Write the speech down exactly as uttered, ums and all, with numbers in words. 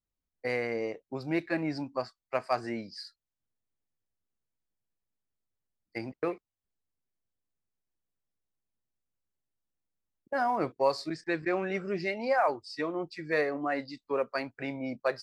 é, os mecanismos para fazer isso. Entendeu? Não, eu posso escrever um livro genial. Se eu não tiver uma editora para imprimir, para